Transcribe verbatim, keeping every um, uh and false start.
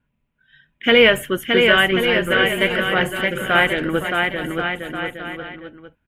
Peleus was presiding over a sacrifice to Poseidon with